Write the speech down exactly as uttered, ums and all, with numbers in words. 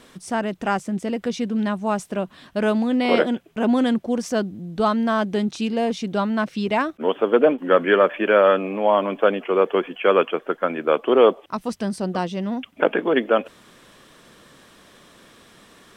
s-a retras. Înțeleg că și dumneavoastră rămâne în, rămân în cursă doamna Dăncilă și doamna Firea? O să vedem. Gabriela Firea nu a anunțat niciodată oficial această candidatură. A fost în sondaje, nu? Categoric, da.